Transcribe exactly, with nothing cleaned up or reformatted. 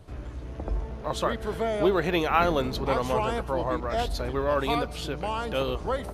Oh, sorry. We, we were hitting islands within a month of the Pearl Harbor, I should say. We were already in the Pacific. Duh.